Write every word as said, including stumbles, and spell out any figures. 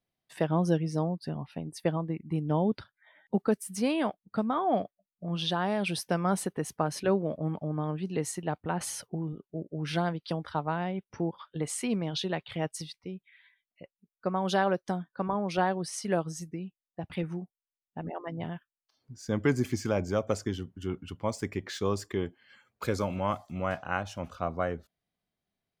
différents horizons, tu sais, enfin différents des des nôtres. Au quotidien, on comment on on gère justement cet espace-là où on on a envie de laisser de la place aux aux aux gens avec qui on travaille pour laisser émerger la créativité? Heu, comment on gère le temps? Comment on gère aussi leurs idées, d'après vous, la meilleure manière? C'est un peu difficile à dire parce que je je je pense que c'est quelque chose que présentement, moi et Ash, on travaille